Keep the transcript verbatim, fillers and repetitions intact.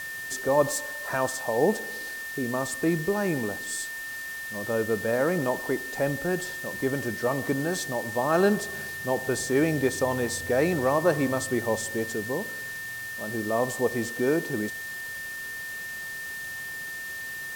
God's household, he must be blameless, not overbearing, not quick-tempered, not given to drunkenness, not violent, not pursuing dishonest gain. Rather, he must be hospitable, one who loves what is good, who is